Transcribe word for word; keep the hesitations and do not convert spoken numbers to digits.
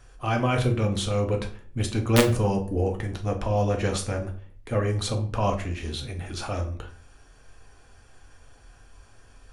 I might have done so, but Mister Glenthorpe walked into the parlour just then, carrying some partridges in his hand.